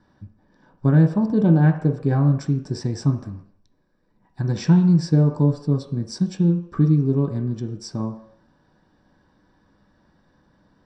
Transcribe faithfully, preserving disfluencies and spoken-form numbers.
But I felt it an act of gallantry to say something, and the shining sail close to us made such a pretty little image of itself.